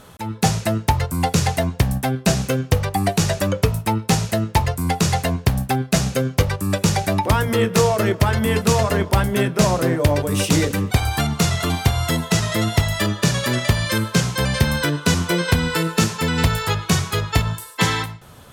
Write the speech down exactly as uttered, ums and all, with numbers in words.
Помидоры, помидоры, помидоры, овощи.